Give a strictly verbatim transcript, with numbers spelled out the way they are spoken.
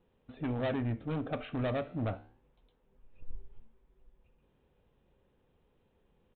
informazio ugari dituen kapsula bat da.